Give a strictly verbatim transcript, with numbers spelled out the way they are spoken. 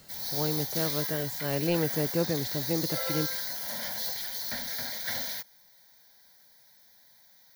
רואים יותר ויותר ישראלים, יוצאי אתיופיה, משתלבים בתפקידים